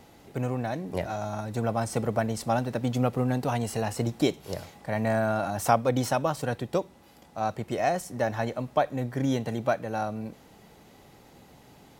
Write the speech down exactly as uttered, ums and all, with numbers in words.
penurunan ya. uh, jumlah mangsa berbanding semalam, tetapi jumlah penurunan itu hanya salah sedikit ya. kerana uh, Sabah di Sabah sudah tutup uh, P P S dan hanya empat negeri yang terlibat dalam